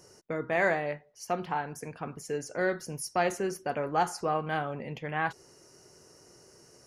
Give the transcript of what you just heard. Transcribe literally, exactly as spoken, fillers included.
Berbere sometimes encompasses herbs and spices that are less well known internationally.